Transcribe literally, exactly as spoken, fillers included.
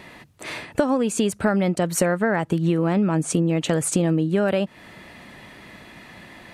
The Holy See's permanent observer at the U N, Monsignor Celestino Migliore,